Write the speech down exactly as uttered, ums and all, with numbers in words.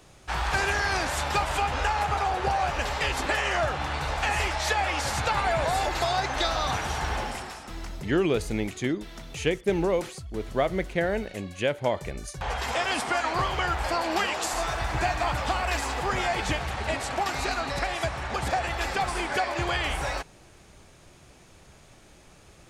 It is! The phenomenal one is here! A J Styles! Oh my God! You're listening to Shake Them Ropes with Rob McCarran and Jeff Hawkins. It has been rumored for weeks that the hottest free agent in sports entertainment was heading to W W E.